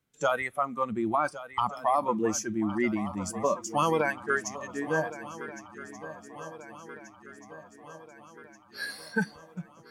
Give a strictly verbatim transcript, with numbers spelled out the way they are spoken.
study, if I'm going to be wise, I probably should be reading these books. Why would I encourage you to do that?